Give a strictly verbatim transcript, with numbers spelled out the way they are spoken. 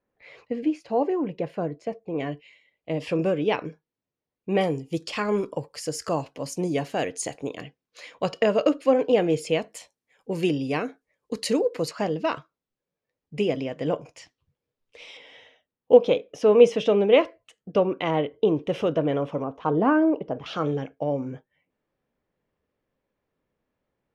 För visst har vi olika förutsättningar eh, från början. Men vi kan också skapa oss nya förutsättningar. Och att öva upp vår envishet och vilja och tro på oss själva, det leder långt. Okej, så missförstånd nummer ett. De är inte födda med någon form av talang, utan det handlar om